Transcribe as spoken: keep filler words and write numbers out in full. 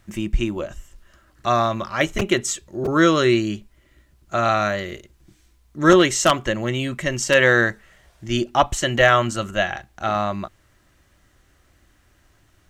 V P with. Um, I think it's really, uh, really something when you consider the ups and downs of that. Um,